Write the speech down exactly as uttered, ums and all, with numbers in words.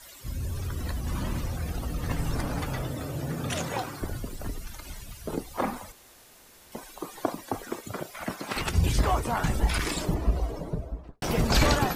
It's go time!